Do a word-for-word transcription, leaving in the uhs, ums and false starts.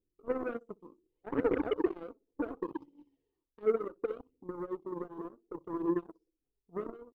I want to thank Marosa Rana for joining us. Women